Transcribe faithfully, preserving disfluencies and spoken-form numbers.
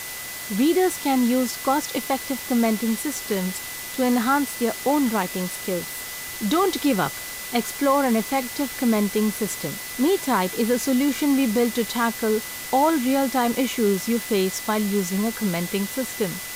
Readers can use cost-effective commenting systems to enhance their own writing skills. Don't give up. Explore an effective commenting system. MeTight is a solution we built to tackle all real-time issues you face while using a commenting system.